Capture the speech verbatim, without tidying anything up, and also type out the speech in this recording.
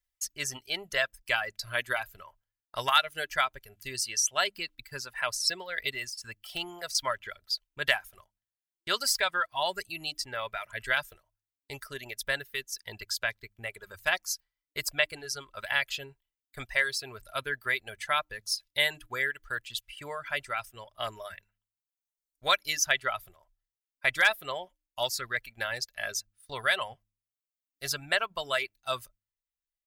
This is an in-depth guide to hydrafenol. A lot of nootropic enthusiasts like it because of how similar it is to the king of smart drugs, modafinil. You'll discover all that you need to know about hydrafenol, including its benefits and expected negative effects, its mechanism of action, comparison with other great nootropics, and where to purchase pure hydrafenol online. What is hydrafenol? Hydrafenol, also recognized as fluorenol, is a metabolite of